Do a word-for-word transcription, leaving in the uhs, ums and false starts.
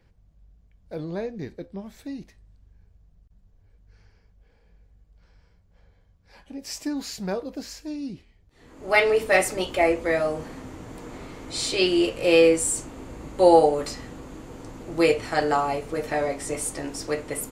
and landed at my feet. And it still smelled of the sea. When we first meet Gabriel, she is bored with her life, with her existence, with this